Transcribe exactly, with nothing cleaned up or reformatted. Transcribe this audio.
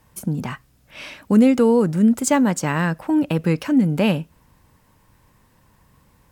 있습니다. 오늘도 눈 뜨자마자 콩 앱을 켰는데